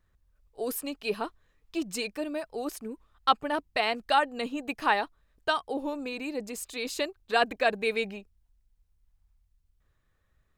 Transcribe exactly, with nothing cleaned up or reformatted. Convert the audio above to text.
ਉਸ ਨੇ ਕਿਹਾ ਕੀ ਜੇਕਰ ਮੈਂ ਉਸ ਨੂੰ ਆਪਣਾ ਪੈਨ ਕਾਰਡ ਨਹੀਂ ਦਿਖਾਇਆ, ਤਾਂ ਉਹ ਮੇਰੀ ਰਜਿਸਟ੍ਰੇਸ਼ਨ ਰੱਦ ਕਰ ਦੇਵੇਗੀ।